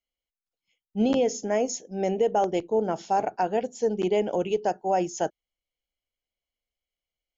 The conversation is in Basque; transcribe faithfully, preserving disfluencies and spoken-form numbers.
Ni ez naiz mendebaldeko nafar agertzen diren horietakoa izaten.